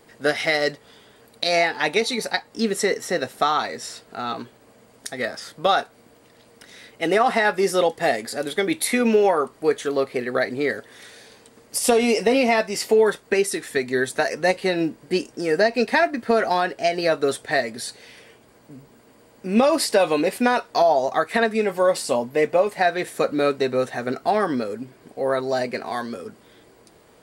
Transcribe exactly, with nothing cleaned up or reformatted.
the head, and I guess you could even say, say the thighs, um, I guess. But, and they all have these little pegs. Uh, there's going to be two more which are located right in here. So you, then you have these four basic figures that that can be, you know, that can kind of be put on any of those pegs. Most of them, if not all, are kind of universal. They both have a foot mode, they both have an arm mode, or a leg and arm mode.